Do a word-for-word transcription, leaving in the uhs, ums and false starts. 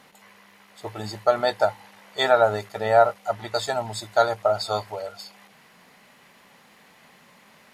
Su principal meta era la de crear aplicaciones musicales para softwares.